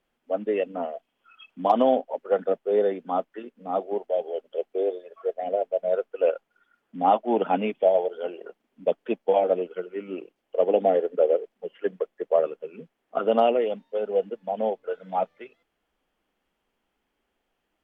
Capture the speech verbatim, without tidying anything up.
வந்து என்ன மனோ அப்படின்ற பெயரை மாற்றி நாகூர் பாபு என்ற பெயர் இருக்கிறதுனால அந்த நேரத்துல நாகூர் ஹனீஃபா அவர்கள் பக்தி பாடல்களில் பிரபலமா இருந்தவர், முஸ்லிம் பக்தி பாடல்கள். அதனால என் பெயர் வந்து மனோ அப்படின்னு மாற்றி